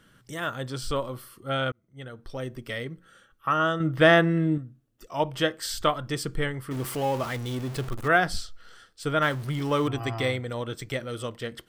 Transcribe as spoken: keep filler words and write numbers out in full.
yeah, I just sort of, uh, you know, played the game. And then objects started disappearing through the floor that I needed to progress. So then I reloaded wow. the game in order to get those objects